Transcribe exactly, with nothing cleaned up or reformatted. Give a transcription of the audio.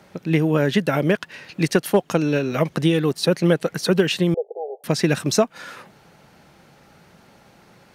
اللي هو جد عميق اللي تتفوق العمق ديالو تسعة وعشرين فاصلة خمسة